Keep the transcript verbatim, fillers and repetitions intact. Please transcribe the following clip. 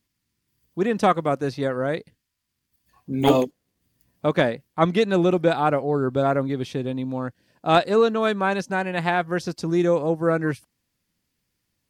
We didn't talk about this yet, right? No. Okay. I'm getting a little bit out of order, but I don't give a shit anymore. Uh, Illinois minus nine and a half versus Toledo over under